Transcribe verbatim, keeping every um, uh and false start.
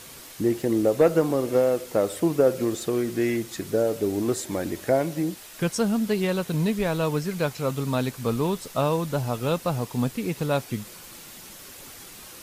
لیکن له بده مرغه تعصب دا جوړ شوی دی چې دا د ولس مالکان دي. که څه هم د ایالت نوي اعلی وزیر ډاکټر عبدالمالک بلوچ او د هغه په حکومتي ائتلاف کې